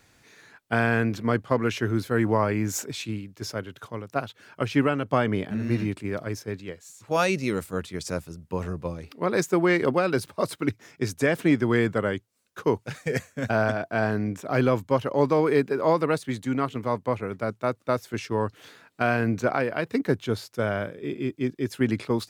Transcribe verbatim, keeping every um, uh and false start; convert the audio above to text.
And my publisher, who's very wise, she decided to call it that. Or she ran it by me, and mm. immediately I said yes. Why do you refer to yourself as Butterboy? Well, it's the way, well, it's possibly, it's definitely the way that I cook. uh, and I love butter, although it, all the recipes do not involve butter, that that that's for sure. And I, I think it just, uh, it, it, it's really close.